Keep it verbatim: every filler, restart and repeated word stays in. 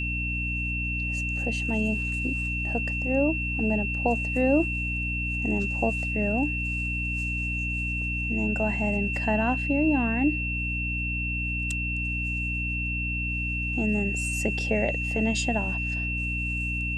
Just push my hook through. I'm going to pull through and then pull through, and then go ahead and cut off your yarn and then secure it, finish it off.